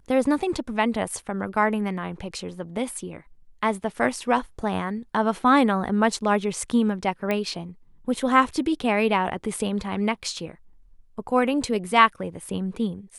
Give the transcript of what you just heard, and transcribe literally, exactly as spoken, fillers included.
there is nothing to prevent us from regarding the nine pictures of this year as the first rough plan of a final and much larger scheme of decoration, which will have to be carried out at the same time next year, according to exactly the same themes.